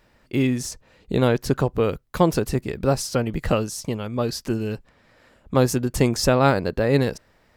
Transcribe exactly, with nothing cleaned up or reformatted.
is, you know, to cop a concert ticket, but that's only because, you know, most of the most of the things sell out in a day, innit?